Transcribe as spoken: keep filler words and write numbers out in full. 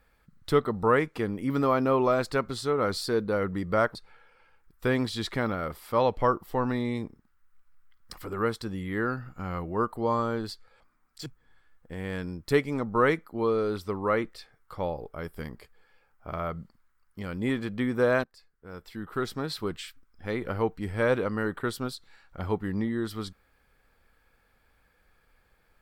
took a break, and even though I know last episode I said I would be back, things just kind of fell apart for me for the rest of the year, uh, work-wise, and taking a break was the right call, I think. Uh, you know, I needed to do that uh, through Christmas, which, hey, I hope you had a Merry Christmas. I hope your New Year's was